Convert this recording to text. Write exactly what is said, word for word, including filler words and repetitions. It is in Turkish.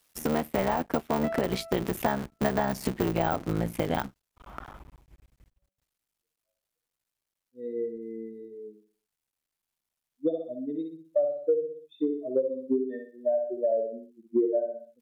mesela kafamı karıştırdı. Sen neden süpürge aldın mesela? Ee, ya annemin ilk başta bir şey alamadığını, nerede verdiğini diye